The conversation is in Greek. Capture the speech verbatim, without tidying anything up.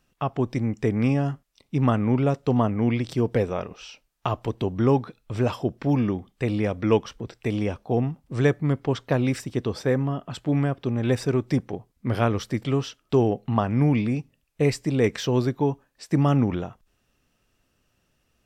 Από την ταινία «Η Μανούλα, το Μανούλι και ο Πέδαρος». Από το blog βλαχοπούλου τελεία blogspot τελεία com βλέπουμε πως καλύφθηκε το θέμα, ας πούμε, από τον Ελεύθερο Τύπο. Μεγάλος τίτλος «Το Μανούλι έστειλε εξώδικο στη Μανούλα».